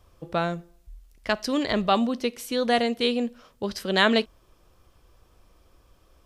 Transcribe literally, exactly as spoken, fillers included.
Katoen en bamboetextiel daarentegen wordt voornamelijk